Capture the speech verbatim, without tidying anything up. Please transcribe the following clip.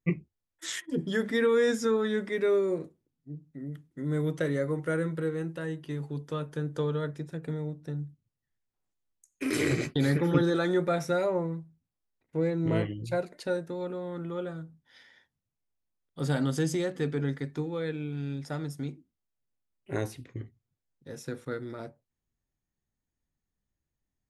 Yo quiero eso, yo quiero... Me gustaría comprar en preventa y que justo estén todos los artistas que me gusten. Y no es como el del año pasado, fue el más Mm, charcha de todos los Lola. O sea, no sé si este, pero el que tuvo el Sam Smith, ah, sí, pues. ese fue más